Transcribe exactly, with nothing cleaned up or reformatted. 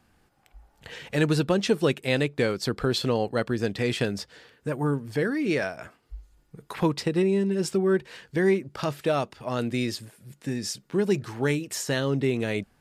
And it was a bunch of like anecdotes or personal representations that were very uh, quotidian is the word, very puffed up on these these really great sounding ideas.